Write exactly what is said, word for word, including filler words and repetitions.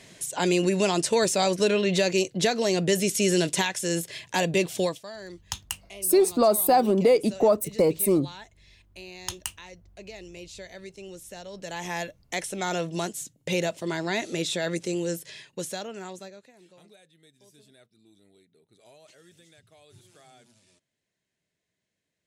I mean, we went on tour, so I was literally juggling, juggling a busy season of taxes at a big four firm. Six plus seven, they equal to thirteen. And I, again, made sure everything was settled, that I had X amount of months paid up for my rent, made sure everything was, was settled, and I was like, okay, I'm going. I'm glad you made the decision after losing weight, though, because all everything that college described